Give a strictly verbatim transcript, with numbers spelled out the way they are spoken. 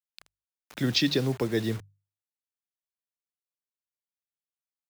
включите ну погоди